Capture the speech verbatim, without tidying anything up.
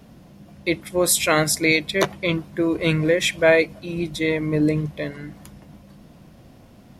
It was translated into English by E. J. Millington.